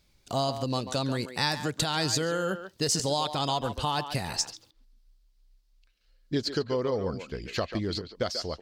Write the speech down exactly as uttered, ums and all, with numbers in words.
of the Montgomery Advertiser. This is the Locked On Auburn podcast. It's Kubota Orange Day. Shop the year's best selection